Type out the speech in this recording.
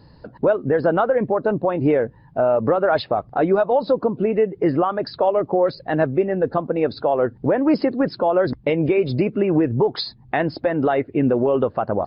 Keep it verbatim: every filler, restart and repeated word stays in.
Well, there's another important point here, uh, Brother Ashfaq. Uh, you have also completed Islamic Scholar course and have been in the company of scholars. When we sit with scholars, engage deeply with books and spend life in the world of fatwa.